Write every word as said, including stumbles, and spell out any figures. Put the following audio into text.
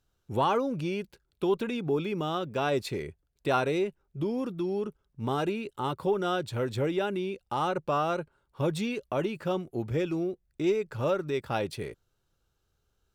વાળું ગીત, તોતડી બોલીમાં, ગાય છે, ત્યારે, દૂર દૂર, મારી, આંખોના, ઝળઝળિયાની, આરપાર, હજી, અડીખમ ઊભેલું, એ ઘર દેખાય છે.